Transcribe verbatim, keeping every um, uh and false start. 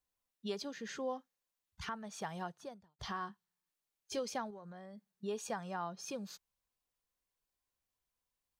也就是说，他们想要见到他，就像我们也想要幸福。